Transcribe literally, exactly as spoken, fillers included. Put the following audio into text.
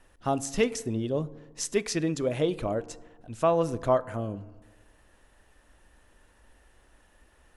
Hans takes the needle, sticks it into a hay cart, and follows the cart home.